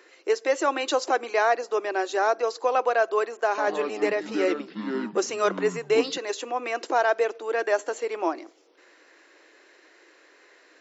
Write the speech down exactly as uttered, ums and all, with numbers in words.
especialmente aos familiares do homenageado e aos colaboradores da Rádio Líder F M. O senhor presidente, neste momento, fará a abertura desta cerimônia.